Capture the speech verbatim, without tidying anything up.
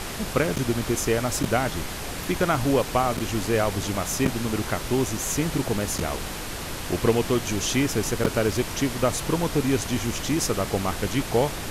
O prédio do M T C E na cidade fica na rua Padre José Alves de Macedo, número quatorze, Centro Comercial. O promotor de justiça e secretário executivo das promotorias de justiça da comarca de Icó